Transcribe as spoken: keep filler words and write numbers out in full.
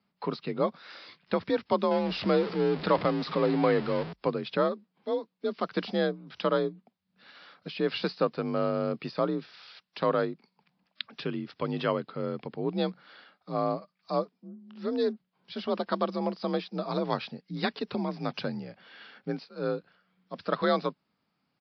Kurskiego, to wpierw podążmy tropem z kolei mojego podejścia, bo ja faktycznie wczoraj, właściwie wszyscy o tym pisali, wczoraj, czyli w poniedziałek popołudniem, a, a we mnie przyszła taka bardzo mocna myśl, no ale właśnie, jakie to ma znaczenie? Więc abstrahując od